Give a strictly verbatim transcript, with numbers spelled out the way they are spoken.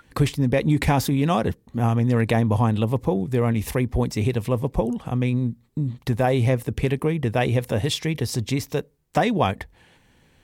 Question about Newcastle United. I mean, they're a game behind Liverpool. They're only three points ahead of Liverpool. I mean, do they have the pedigree? Do they have the history to suggest that they won't